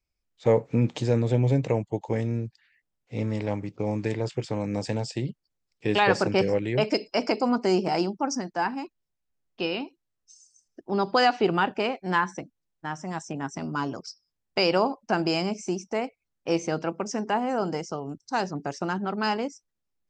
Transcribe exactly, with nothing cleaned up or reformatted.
O sea, mm, quizás nos hemos centrado un poco en, en el ámbito donde las personas nacen así, que es Claro, porque bastante es, válido. es que, es que como te dije, hay un porcentaje que uno puede afirmar que nacen, nacen así, nacen malos, pero también existe ese otro porcentaje donde son, ¿sabes? Son personas normales